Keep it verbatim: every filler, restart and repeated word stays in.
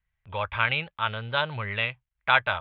गोठाणीन आनंदान म्हणलें, टाटा.